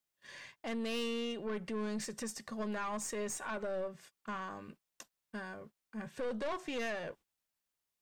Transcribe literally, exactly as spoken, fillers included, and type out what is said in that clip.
and they were doing statistical analysis out of um, uh, uh, Philadelphia